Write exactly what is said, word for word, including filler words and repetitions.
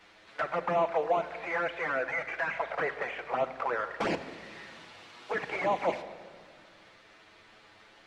November Alpha one, Sierra Sierra, the International Space Station, loud and clear. Whiskey Alpha